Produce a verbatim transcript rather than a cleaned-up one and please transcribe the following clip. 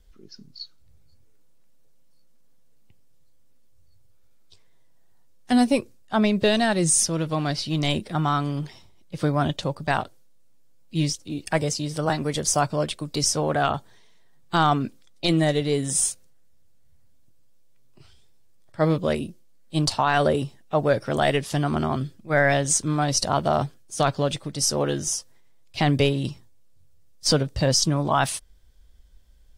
reasons. And I think, I mean, burnout is sort of almost unique among, if we want to talk about, use I guess use the language of psychological disorder, um, in that it is probably entirely a work-related phenomenon, whereas most other psychological disorders can be sort of personal life